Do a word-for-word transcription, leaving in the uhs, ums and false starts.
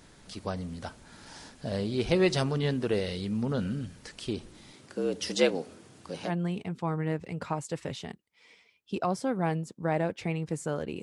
기관입니다. 이 해외 자문위원들의 임무는 특히 그 주재국, 그 friendly, informative, and cost efficient. He also runs Rideout Training Facility,